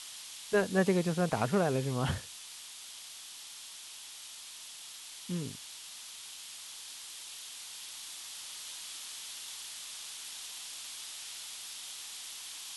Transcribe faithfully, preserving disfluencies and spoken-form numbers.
那那这个就算答出来了是吗？嗯。